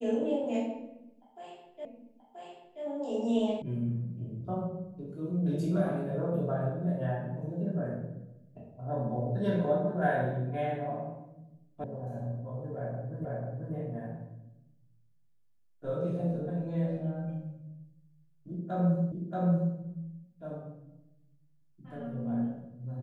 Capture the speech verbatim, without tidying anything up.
Kiểu như ngày quét quét nó cũng nhẹ nhàng. Ừ, ừ. Không, thì cứ đấy chính là mình thấy có nhiều bài nó cũng nhẹ nhàng, không nhất thiết phải hầm ổn. Tất nhiên có những cái bài thì mình nghe nó hoặc là có những bài rất bài cũng rất nhẹ nhàng. Tớ thì hay tớ hay nghe uh, Mỹ Tâm Mỹ Tâm Tâm Mỹ Tâm nhiều bài.